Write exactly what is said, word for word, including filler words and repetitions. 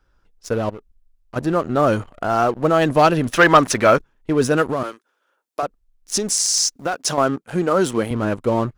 said Albert. I do not know. Uh, when I invited him three months ago, he was then at Rome. But since that time, who knows where he may have gone.